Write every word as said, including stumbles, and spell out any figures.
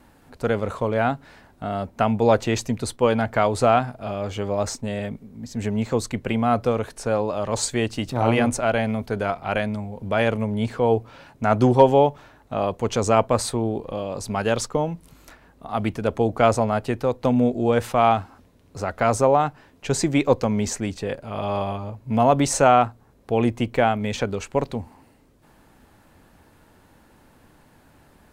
ktoré vrcholia. Uh, tam bola tiež s týmto spojená kauza, uh, že vlastne, myslím, že mníchovský primátor chcel rozsvietiť Aha. Allianz Arénu, teda arénu Bayernu Mníchov na Dúhovo uh, počas zápasu uh, s Maďarskom, aby teda poukázal na tieto. Tomu UEFA zakázala. Čo si vy o tom myslíte? Uh, mala by sa politika miešať do športu?